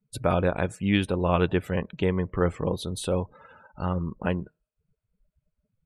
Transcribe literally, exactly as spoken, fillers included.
That's about it. I've used a lot of different gaming peripherals, and so um, I